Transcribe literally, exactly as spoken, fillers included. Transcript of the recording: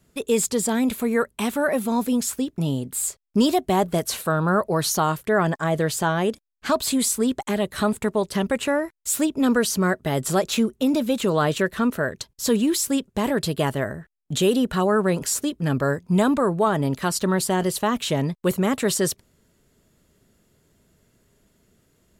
is designed for your ever-evolving sleep needs. Need a bed that's firmer or softer on either side? Helps you sleep at a comfortable temperature? Sleep Number Smart Beds let you individualize your comfort, so you sleep better together. J D Power ranks Sleep Number number one in customer satisfaction with mattresses.